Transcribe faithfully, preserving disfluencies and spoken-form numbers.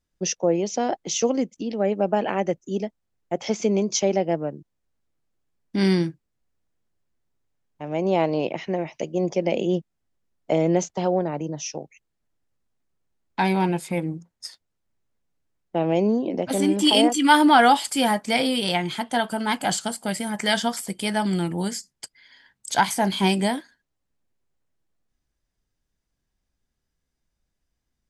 مش كويسة، الشغل تقيل وهيبقى بقى القعدة تقيلة، هتحسي ان انت شايلة جبل. امم. كمان يعني احنا محتاجين كده ايه، آه ناس تهون علينا الشغل. ايوه انا فهمت. فاهماني؟ بس لكن انتي الحياة. انتي مهما روحتي هتلاقي، يعني حتى لو كان معاكي اشخاص كويسين هتلاقي شخص كده من الوسط مش احسن حاجة.